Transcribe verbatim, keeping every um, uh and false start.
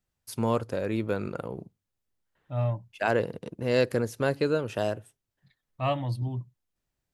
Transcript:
سمار تقريبا، او اه. مش عارف. هي كان اسمها كده، مش عارف. اه مظبوط.